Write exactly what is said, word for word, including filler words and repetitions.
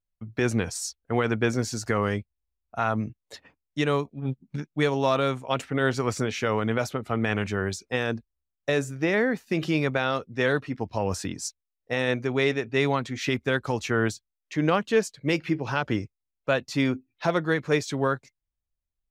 business and where the business is going. Um, you know, we have a lot of entrepreneurs that listen to the show and investment fund managers. And as they're thinking about their people policies and the way that they want to shape their cultures to not just make people happy, but to have a great place to work,